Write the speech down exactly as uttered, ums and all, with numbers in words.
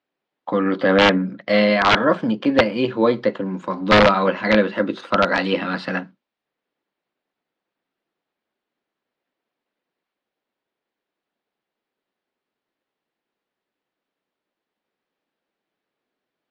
كله تمام. آآ عرّفني كده إيه هوايتك المفضلة أو الحاجة اللي بتحب تتفرّج عليها مثلًا؟